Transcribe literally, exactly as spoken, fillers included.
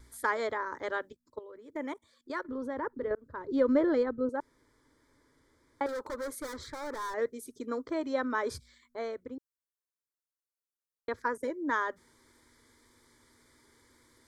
A saia era, era colorida, né? E a blusa era branca. E eu melei a blusa. Aí eu comecei a chorar. Eu disse que não queria mais é, brincar, não queria fazer nada.